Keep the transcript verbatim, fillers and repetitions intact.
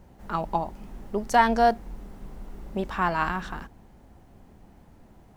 เอาออกลูกจ้างก็มีภาระค่ะ